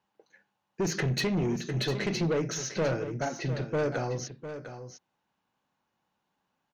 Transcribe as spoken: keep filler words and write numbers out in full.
This continued until Kitty wakes Stern back into Burgall's.